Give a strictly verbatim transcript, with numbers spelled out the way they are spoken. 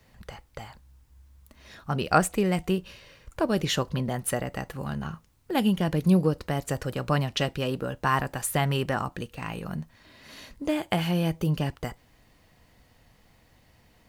tette. Ami azt illeti, Tabajdi sok mindent szeretett volna. Leginkább egy nyugodt percet, hogy a banya cseppjeiből párat a szemébe applikáljon. De ehelyett inkább tett.